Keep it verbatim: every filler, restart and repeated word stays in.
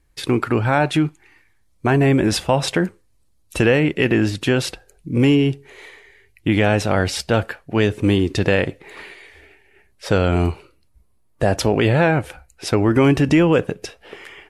Snookeru Rádio. My name is Foster. Today it is just me. You guys are stuck with me today. So that's what we have. So we're going to deal with it.